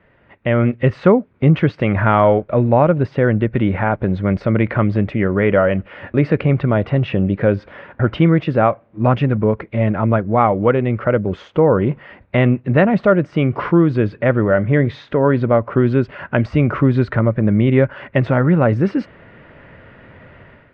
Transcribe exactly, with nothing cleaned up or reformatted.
And it's so interesting how a lot of the serendipity happens when somebody comes into your radar. And Lisa came to my attention because her team reaches out, launching the book, and I'm like, wow, what an incredible story. And then I started seeing cruises everywhere. I'm hearing stories about cruises. I'm seeing cruises come up in the media. And so I realized this is